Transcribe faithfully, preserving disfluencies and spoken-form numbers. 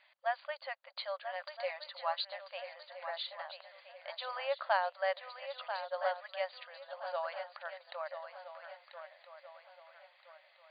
Leslie took the children upstairs to wash their faces and freshen up, and Julia Cloud led her sisters to the lovely guest room that was always in perfect order.